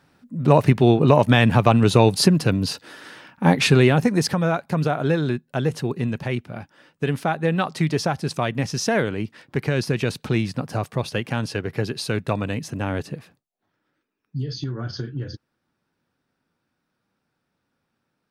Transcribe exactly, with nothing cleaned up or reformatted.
a lot of people, a lot of men have unresolved symptoms. Actually, I think this come out, comes out a little, a little in the paper, that in fact they're not too dissatisfied necessarily because they're just pleased not to have prostate cancer because it so dominates the narrative. Yes, you're right. So yes.